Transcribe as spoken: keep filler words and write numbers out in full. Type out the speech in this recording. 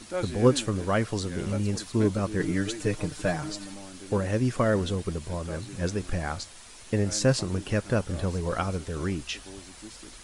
The bullets from the rifles of the Indians flew about their ears thick and fast, for a heavy fire was opened upon them as they passed, and incessantly kept up until they were out of their reach.